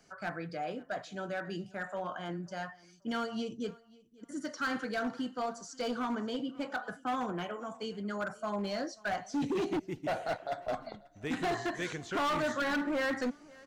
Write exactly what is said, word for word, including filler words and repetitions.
work every day, but, you know, they're being careful. And, uh, you know, you, you, this is a time for young people to stay home and maybe pick up the phone. I don't know if they even know what a phone is, but they can, they can certainly call their grandparents and